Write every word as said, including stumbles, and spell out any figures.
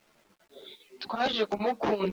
twaje kumukunda